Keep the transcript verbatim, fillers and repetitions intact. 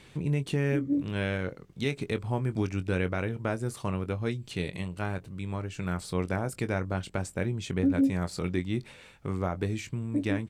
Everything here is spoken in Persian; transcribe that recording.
اینه که یک ابهامی وجود داره برای بعضی از خانواده هایی که انقدر بیمارشون افسرده است که در بخش بستری میشه به علت این افسردگی و بهش میگن